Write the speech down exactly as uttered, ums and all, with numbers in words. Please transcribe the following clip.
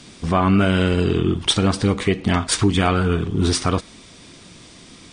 czternastego kwietnia współdziale ze starostwem